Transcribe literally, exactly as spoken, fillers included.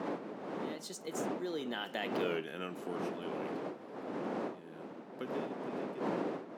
Yeah, it's just it's really not that good, and unfortunately, like, yeah, but. but